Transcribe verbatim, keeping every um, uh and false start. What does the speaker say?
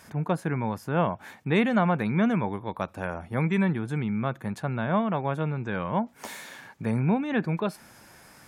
돈가스를 먹었어요. 내일은 아마 냉면을 먹을 것 같아요. 영디는 요즘 입맛 괜찮나요? 라고 하셨는데요. 냉모밀에 돈가스